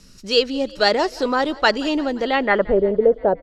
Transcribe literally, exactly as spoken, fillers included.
Xavier ద్వారా సుమారు పదిహేను వందల నలభై రెండులో స్థాపించారు.